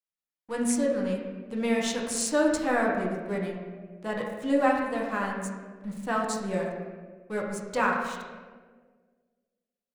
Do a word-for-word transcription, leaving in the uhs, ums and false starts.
when suddenly the mirror shook so terribly with grinning that it flew out of their hands and fell to the earth, where it was dashed